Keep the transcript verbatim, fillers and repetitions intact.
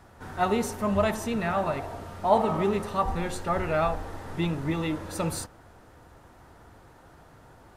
At least from what I've seen now, like all the really top players started out being really some